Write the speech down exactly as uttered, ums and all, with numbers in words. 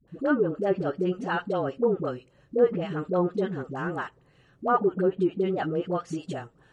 金融制裁政策作為工具，對其行動進行打壓，包括拒絕進入美國市場，